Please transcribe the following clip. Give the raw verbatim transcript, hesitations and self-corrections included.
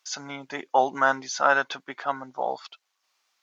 Suddenly the old man decided to become involved.